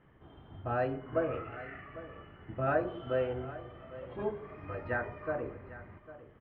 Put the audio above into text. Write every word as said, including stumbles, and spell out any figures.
ભાઈ બહેન ભાઈ બહેન ખૂબ મજાક કરે.